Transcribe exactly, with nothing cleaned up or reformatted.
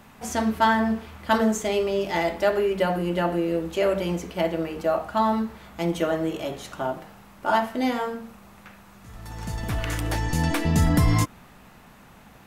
Some fun, come and see me at w w w dot geraldine's academy dot com and join the Edge Club. Bye for now.